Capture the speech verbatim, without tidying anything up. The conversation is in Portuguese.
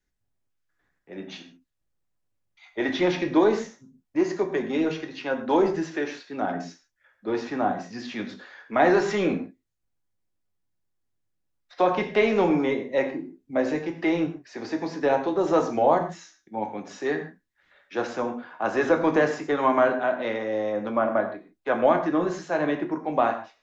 Ele tinha. Ele tinha, acho que dois... Desde que eu peguei, eu acho que ele tinha dois desfechos finais. Dois finais distintos. Mas, assim... Só que tem no meio... É que, mas é que tem... Se você considerar todas as mortes que vão acontecer, já são... Às vezes acontece que, numa, é, numa, que a morte não necessariamente é por combate.